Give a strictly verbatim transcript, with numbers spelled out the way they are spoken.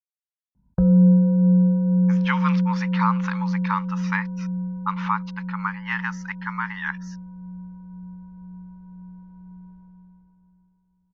Ils giuvens musicants e musicantas sez han fatg da camarieras e camariers.